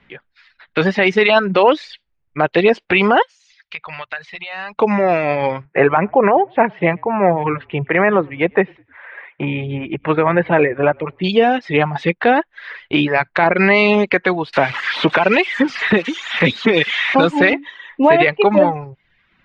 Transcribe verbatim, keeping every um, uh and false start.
Entonces ahí serían dos materias primas que como tal serían como el banco, ¿no? O sea, serían como los que imprimen los billetes. Y, y pues ¿de dónde sale? De la tortilla, sería más seca. Y la carne, ¿qué te gusta? ¿Su carne? No sé. Bueno, serían sí, como...